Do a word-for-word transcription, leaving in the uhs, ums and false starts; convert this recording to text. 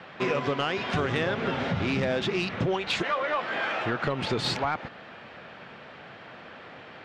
Of the night for him. He has eight points. Here comes the slap.